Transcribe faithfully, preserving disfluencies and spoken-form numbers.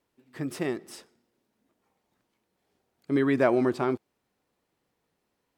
content. Let me read that one more time.